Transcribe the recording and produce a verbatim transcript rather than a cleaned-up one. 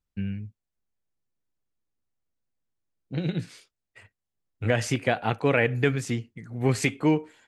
Hmm. Enggak sih Kak, aku random sih musikku.